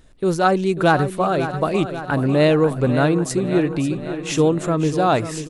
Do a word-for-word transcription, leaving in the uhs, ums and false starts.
He was highly gratified by it, and an air of benign severity shone from his eyes.